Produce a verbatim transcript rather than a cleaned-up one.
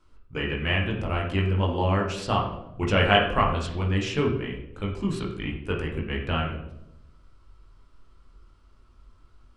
They demanded that I give them a large sum, which I had promised when they showed me, conclusively, that they could make diamonds.